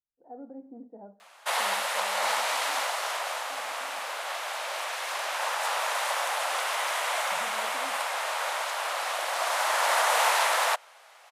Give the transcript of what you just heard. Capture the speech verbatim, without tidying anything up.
everybody seems to have.